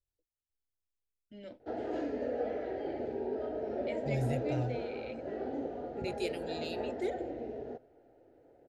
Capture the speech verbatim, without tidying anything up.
No, es de ¿Cuál de pago? juguete. ¿Ni tiene un límite?